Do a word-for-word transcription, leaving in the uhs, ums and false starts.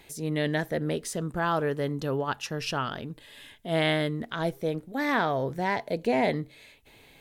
You know, nothing makes him prouder than to watch her shine. And I think, wow, that again,